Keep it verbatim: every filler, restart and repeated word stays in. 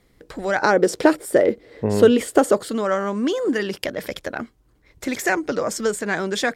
på våra arbetsplatser mm. så listas också några av de mindre lyckade effekterna. Till exempel då så visar den här undersökningen